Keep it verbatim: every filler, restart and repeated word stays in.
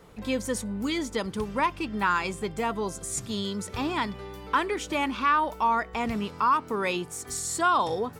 It gives us wisdom to recognize the devil's schemes and understand how our enemy operates so